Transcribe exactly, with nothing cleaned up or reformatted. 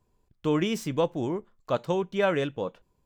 টৰি শিৱপুৰ কাঠৌটিয়া ৰেলপথ